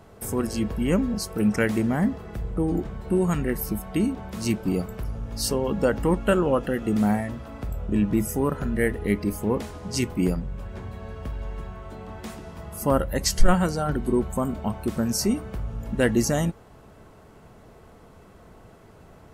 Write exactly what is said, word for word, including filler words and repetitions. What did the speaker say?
four G P M sprinkler demand to two hundred fifty G P M. So the total water demand will be four hundred eighty-four G P M. For extra hazard group one occupancy, the design